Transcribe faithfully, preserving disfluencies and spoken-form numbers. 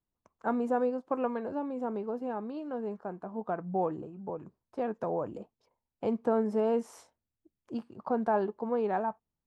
A mis amigos, por lo menos a mis amigos y a mí, nos encanta jugar voleibol, ¿cierto? Vole. Entonces, y con tal como ir a la